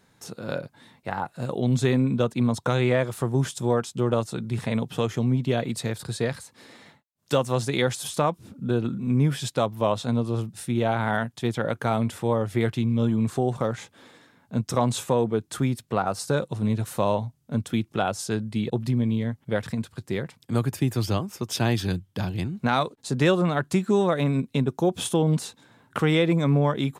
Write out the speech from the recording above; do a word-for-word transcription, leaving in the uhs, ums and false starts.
Uh, ja, uh, onzin dat iemands carrière verwoest wordt doordat diegene op social media iets heeft gezegd. Dat was de eerste stap. De nieuwste stap was, en dat was via haar Twitter-account voor veertien miljoen volgers, een transfobe tweet plaatste. Of in ieder geval een tweet plaatste die op die manier werd geïnterpreteerd. Welke tweet was dat? Wat zei ze daarin? Nou, ze deelde een artikel waarin in de kop stond: Creating a more equal